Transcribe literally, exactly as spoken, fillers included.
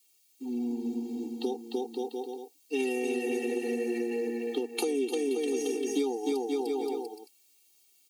うーんととととえーとトイレトイレよ